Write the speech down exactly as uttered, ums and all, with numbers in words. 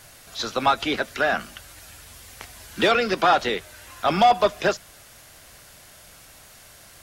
as the Marquis had planned. During the party, a mob of peasants